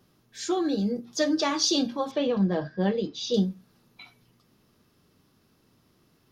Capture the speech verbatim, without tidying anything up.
说明增加信托费用的合理性。